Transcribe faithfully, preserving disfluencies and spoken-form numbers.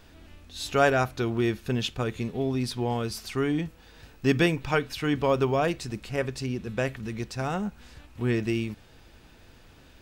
straight after we've finished poking all these wires through. They're being poked through, by the way, to the cavity at the back of the guitar where the